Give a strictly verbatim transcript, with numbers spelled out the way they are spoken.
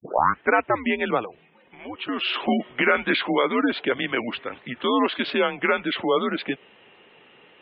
Tratan bien el balón. Muchos ju- grandes jugadores que a mí me gustan. Y todos los que sean grandes jugadores que